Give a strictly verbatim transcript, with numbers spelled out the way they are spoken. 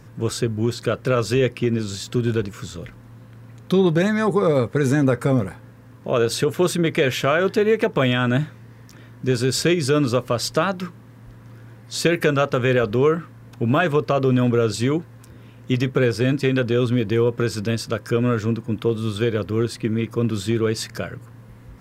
você busca trazer aqui nos estúdios da Difusora. Tudo bem, meu uh, presidente da Câmara? Olha, se eu fosse me queixar, eu teria que apanhar, né? dezesseis anos afastado, ser candidato a vereador, o mais votado da União Brasil, e de presente ainda Deus me deu a presidência da Câmara junto com todos os vereadores que me conduziram a esse cargo.